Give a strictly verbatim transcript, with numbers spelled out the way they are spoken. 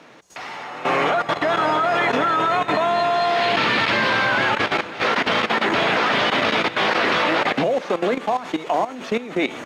Molson Leaf Hockey on T V.